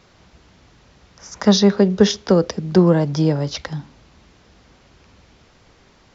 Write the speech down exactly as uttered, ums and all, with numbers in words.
скажи хоть бы что ты дура девочка